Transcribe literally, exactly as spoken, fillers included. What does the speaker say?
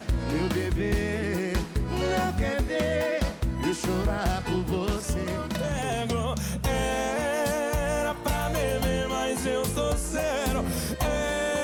Meu bebê, não quer ver eu chorar por você. Pego, era pra beber, mas eu tô zero.